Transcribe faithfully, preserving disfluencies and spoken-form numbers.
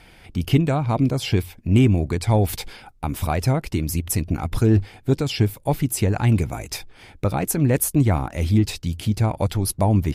Die Kinder haben das Schiff Nemo getauft. Am Freitag, dem siebzehnten April, wird das Schiff offiziell eingeweiht. Bereits im letzten Jahr erhielt die Kita Ottos Baumwig